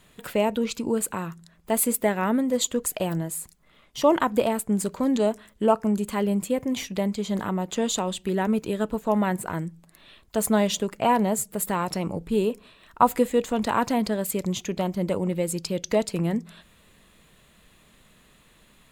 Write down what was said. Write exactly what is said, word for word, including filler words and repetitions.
quer durch die U S A. Das ist der Rahmen des Stücks Ernest. Schon ab der ersten Sekunde locken die talentierten studentischen Amateurschauspieler mit ihrer Performance an. Das neue Stück Ernest, das Theater im O P, aufgeführt von theaterinteressierten Studenten der Universität Göttingen,